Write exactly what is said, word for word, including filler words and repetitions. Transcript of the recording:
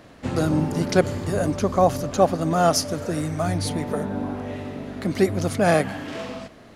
Um, he clipped and took off the top of the mast of the minesweeper, complete with a flag.